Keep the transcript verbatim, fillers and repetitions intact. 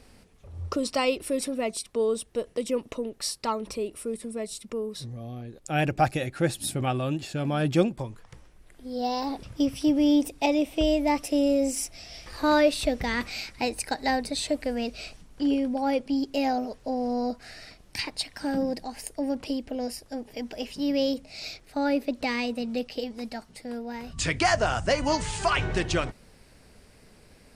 Because they eat fruit and vegetables, but the junk punks don't eat fruit and vegetables. Right. I had a packet of crisps for my lunch, so am I a junk punk? Yeah. If you eat anything that is high sugar and it's got loads of sugar in, you might be ill or catch a cold off other people or something. But if you eat five a day, then they keep the doctor away. Together, they will fight the junk.